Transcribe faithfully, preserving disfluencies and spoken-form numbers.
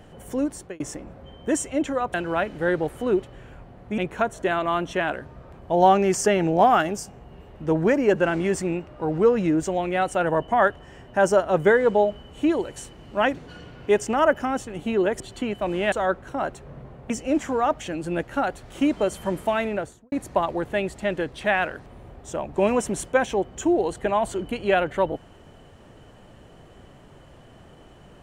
Flute spacing. This interrupts and right variable flute and cuts down on chatter. Along these same lines, the Widia that I'm using or will use along the outside of our part has a, a variable helix, right? It's not a constant helix. Teeth on the edge are cut. These interruptions in the cut keep us from finding a sweet spot where things tend to chatter. So going with some special tools can also get you out of trouble.